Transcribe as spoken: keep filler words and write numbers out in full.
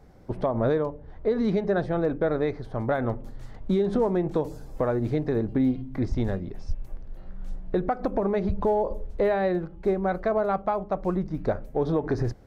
Gustavo Madero, el dirigente nacional del P R D, Jesús Zambrano, y en su momento por la dirigente del P R I, Cristina Díaz. El Pacto por México era el que marcaba la pauta política, o es lo que se